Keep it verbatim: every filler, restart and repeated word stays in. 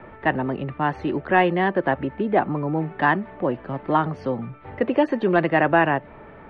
karena menginvasi Ukraina tetapi tidak mengumumkan boikot langsung. Ketika sejumlah negara barat